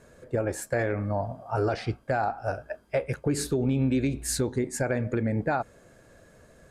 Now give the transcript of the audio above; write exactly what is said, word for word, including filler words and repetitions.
all'esterno alla città, eh, è questo un indirizzo che sarà implementato?